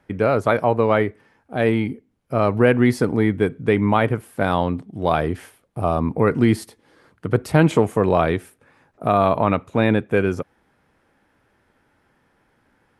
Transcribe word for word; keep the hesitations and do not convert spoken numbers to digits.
It does. I although I I uh, read recently that they might have found life, um, or at least the potential for life, uh, on a planet that is